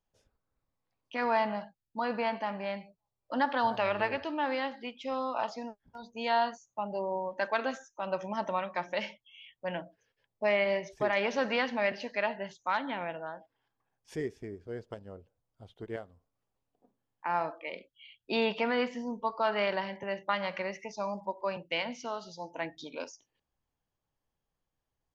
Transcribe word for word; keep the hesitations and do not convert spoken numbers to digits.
Qué bueno, muy bien también. Una Ah, pregunta, me ¿verdad que alegro. tú me habías dicho hace unos días cuando, ¿te acuerdas cuando fuimos a tomar un café? Bueno, pues por Sí, ahí esos días me habías dicho que eras de España, ¿verdad? sí, sí, soy español, asturiano. Ah, ok. ¿Y qué me dices un poco de la gente de España? ¿Crees que son un poco intensos o son tranquilos?